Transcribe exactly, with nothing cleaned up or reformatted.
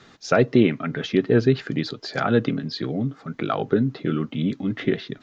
Seitdem engagiert er sich für die soziale Dimension von Glauben, Theologie und Kirche.